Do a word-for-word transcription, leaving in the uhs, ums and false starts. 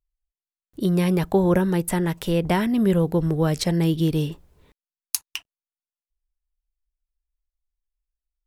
Inyanya kũhũra maita na kenda nĩ mĩrongo mũgwanja na igĩrĩ.